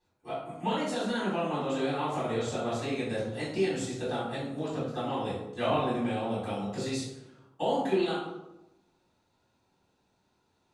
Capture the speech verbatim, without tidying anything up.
Mä olen itse asiassa nähnyt varmaan tosi yhden Alphardin jossain vaiheessa liikenteessä, mutta en tiennyt siis tätä, en muista tätä mallia, mallinimeä ollenkaan, mutta siis on kyllä